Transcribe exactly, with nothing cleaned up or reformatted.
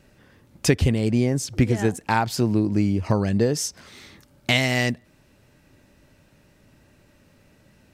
to Canadians because yeah. it's absolutely horrendous. And